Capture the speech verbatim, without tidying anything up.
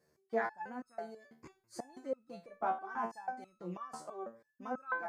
क्या करना चाहिए? शनिदेव की कृपा पाना चाहते हैं तो मांस और मदिरा का